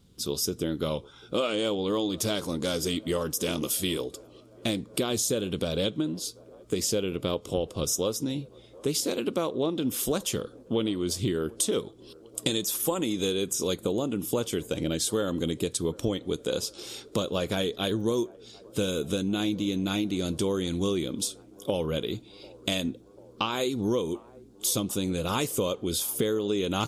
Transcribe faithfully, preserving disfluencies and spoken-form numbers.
will sit there and go, oh yeah, well, they're only tackling guys eight yards down the field. And guys said it about Edmonds. They said it about Paul Posluszny. They said it about London Fletcher when he was here, too. And it's funny that it's like the London Fletcher thing, and I swear I'm going to get to a point with this. But, like, I, I wrote the, the ninety and ninety on Dorian Williams already, and I wrote something that I thought was fairly innocuous.